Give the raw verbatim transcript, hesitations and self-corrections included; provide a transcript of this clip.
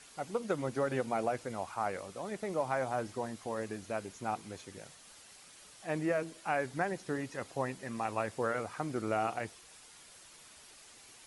I've lived the majority of my life in Ohio. The only thing Ohio has going for it is that it's not Michigan. And yet, I've managed to reach a point in my life where, alhamdulillah, I